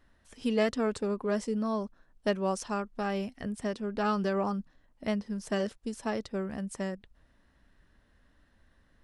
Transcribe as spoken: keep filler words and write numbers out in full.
He led her to a grassy knoll that was hard by, and set her down thereon, and himself beside her, and said,